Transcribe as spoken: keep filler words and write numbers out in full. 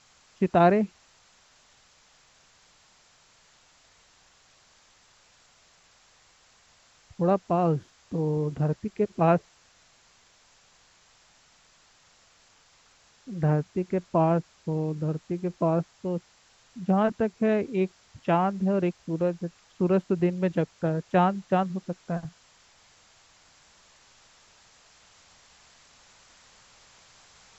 सितारे। थोड़ा पास, तो धरती के पास। धरती के पास तो धरती के पास तो जहाँ तक है, एक चांद है और एक सूरज है। सूरज तो दिन में जगता है, चांद चांद हो सकता है।